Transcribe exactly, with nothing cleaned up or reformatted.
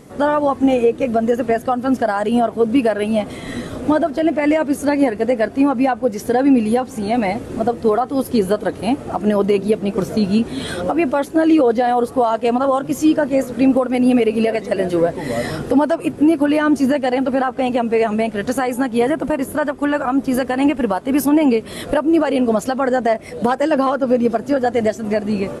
वो अपने एक एक बंदे से प्रेस कॉन्फ्रेंस करा रही हैं और खुद भी कर रही हैं। मतलब चलें, पहले आप इस तरह की हरकतें करती हूँ, अभी आपको जिस तरह भी मिली है, आप सीएम है, मतलब थोड़ा तो उसकी इज्जत रखें, अपने ओहदे की, अपनी कुर्सी की। अब ये पर्सनली हो जाए और उसको आके मतलब और किसी का केस सुप्रीम कोर्ट में नहीं है, मेरे के लिए अगर चैलेंज हुआ है तो मतलब इतनी खुलेआम चीजें करें तो फिर आप कहें कि हम पे हमें क्रिटिसाइज ना किया जाए, तो फिर इस तरह जब खुलेआम चीजें करेंगे फिर बातें भी सुनेंगे, फिर अपनी बारी इनको मसला पड़ जाता है, बातें लगाओ तो फिर ये पर्चे हो जाते हैं दहशतगर्दी के।